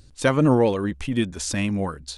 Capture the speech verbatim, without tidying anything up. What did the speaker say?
Savonarola repeated the same words.